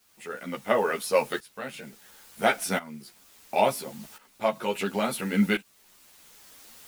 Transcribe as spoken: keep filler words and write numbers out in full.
and the power of self-expression. That sounds awesome. Pop Culture Classroom envisions